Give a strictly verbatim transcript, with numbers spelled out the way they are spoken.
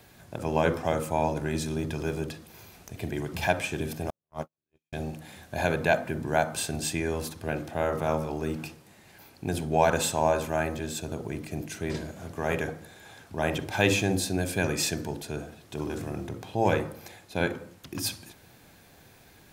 They have a low profile, they're easily delivered, they can be recaptured if they're not in the right position. They have adaptive wraps and seals to prevent paravalvular leak. And there's wider size ranges so that we can treat a, a greater range of patients, and they're fairly simple to deliver and deploy. So it's